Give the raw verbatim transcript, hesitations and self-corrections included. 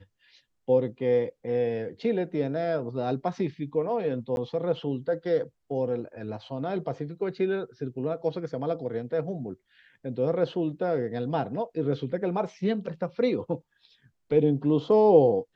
porque eh, Chile tiene, o sea, el Pacífico, ¿no? Y entonces resulta que por el, en la zona del Pacífico de Chile circula una cosa que se llama la corriente de Humboldt. Entonces resulta en el mar, ¿no? Y resulta que el mar siempre está frío. Pero incluso